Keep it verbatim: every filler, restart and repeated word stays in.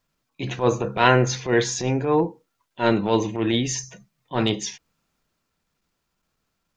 It was the band's first single and was released on its